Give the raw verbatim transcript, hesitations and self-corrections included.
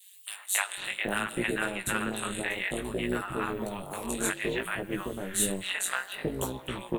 양식이나 해당이나 전세의 돈이나 아무것도 가지지 말며 십만 신고 두부